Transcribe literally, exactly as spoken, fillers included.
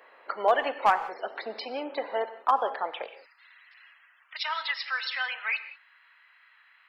Commodity prices are continuing to hurt other countries. The challenges for Australian retail